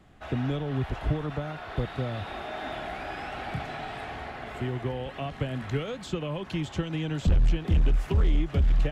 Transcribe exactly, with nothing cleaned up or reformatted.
the middle with the quarterback, but uh, field goal up and good. So the Hokies turn the interception into three, but the